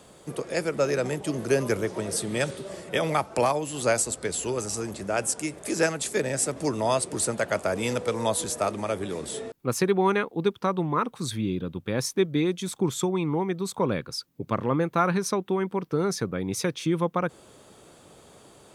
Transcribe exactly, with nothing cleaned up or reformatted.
É verdadeiramente um grande reconhecimento, é um aplauso a essas pessoas, essas entidades que fizeram a diferença por nós, por Santa Catarina, pelo nosso estado maravilhoso. Na cerimônia, o deputado Marcos Vieira, do P S D B, discursou em nome dos colegas. O parlamentar ressaltou a importância da iniciativa para